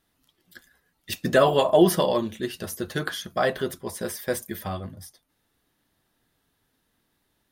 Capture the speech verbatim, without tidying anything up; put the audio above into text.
Ich bedaure außerordentlich, dass der türkische Beitrittsprozess festgefahren ist.